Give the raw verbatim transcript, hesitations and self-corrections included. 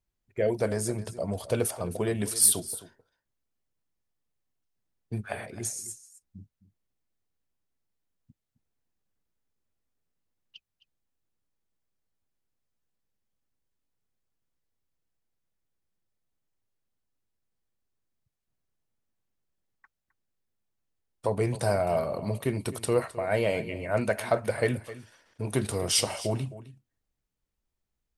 الجودة لازم تبقى مختلفة عن كل اللي في السوق. بحيث طب انت ممكن تقترح معايا، يعني عندك حد حلو ممكن ترشحه لي؟